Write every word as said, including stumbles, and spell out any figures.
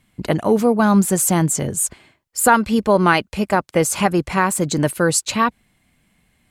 and overwhelms the senses. Some people might pick up this heavy passage in the first chapter